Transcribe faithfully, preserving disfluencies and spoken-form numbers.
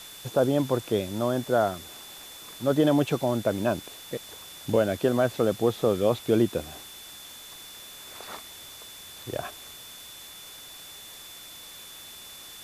Está bien porque no entra, no tiene mucho contaminante. Bueno, aquí el maestro le puso dos piolitas. Ya.